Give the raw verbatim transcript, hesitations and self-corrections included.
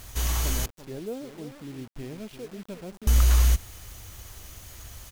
kommerzielle und militärische Interessen